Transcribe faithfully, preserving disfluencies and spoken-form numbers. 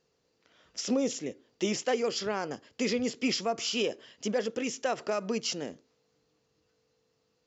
В смысле? Ты и встаешь рано. Ты же не спишь вообще. Тебя же приставка обычная.